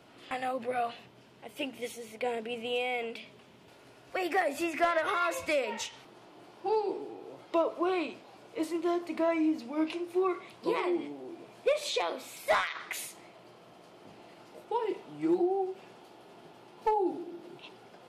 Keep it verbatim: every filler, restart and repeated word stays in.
I know, bro. I think this is gonna be the end. Wait, guys, he's got a hostage. Ooh. But wait, isn't that the guy he's working for? Yeah. Ooh. This show sucks. What, you? Who?